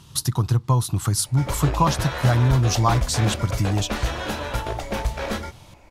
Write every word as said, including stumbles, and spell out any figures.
e contra post no Facebook, foi Costa que ganhou nos likes e nas partilhas.